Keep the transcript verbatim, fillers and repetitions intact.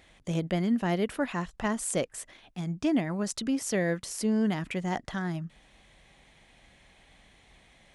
They had been invited for half past six, and dinner was to be served soon after that time.